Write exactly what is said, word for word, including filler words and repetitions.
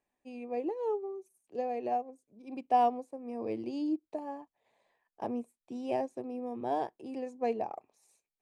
Y bailábamos, le bailábamos, invitábamos a mi abuelita, a mis tías, a mi mamá y les bailábamos.